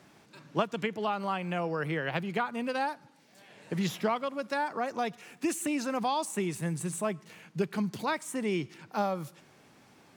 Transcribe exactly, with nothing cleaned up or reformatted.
Let the people online know we're here. Have you gotten into that? Have you struggled with that, right? Like this season of all seasons, it's like the complexity of